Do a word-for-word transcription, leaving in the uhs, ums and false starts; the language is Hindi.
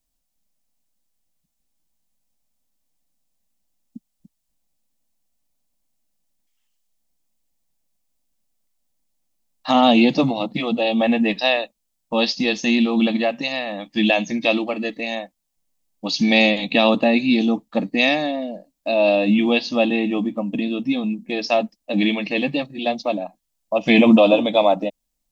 हाँ, ये तो बहुत ही होता है, मैंने देखा है। फर्स्ट ईयर से ही लोग लग जाते हैं, फ्रीलांसिंग चालू कर देते हैं। उसमें क्या होता है कि ये लोग करते हैं, यूएस वाले जो भी कंपनीज होती है उनके साथ एग्रीमेंट ले लेते हैं फ्रीलांस वाला, और फिर ये लोग डॉलर में कमाते हैं।